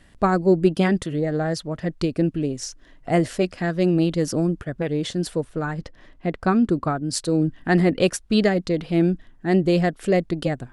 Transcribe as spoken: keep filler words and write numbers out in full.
Pago began to realize what had taken place. Elphick, having made his own preparations for flight, had come to Gardenstone and had expedited him, and they had fled together.